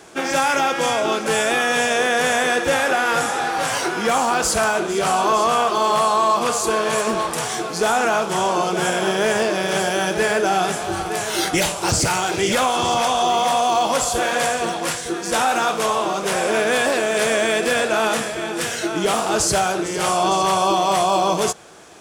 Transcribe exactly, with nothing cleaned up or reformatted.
ضربان دلم یا حسن یا حسین ضربان دلم یا حسن یا حسین ضربان دلم یا حسن یا حسین